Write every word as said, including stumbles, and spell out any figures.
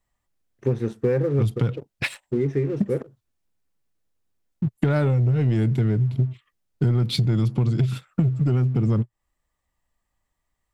Pues los perros, los Los perros. perros. Sí, sí, los perros. Claro, ¿no? Evidentemente. El ochenta y dos por ciento de las personas.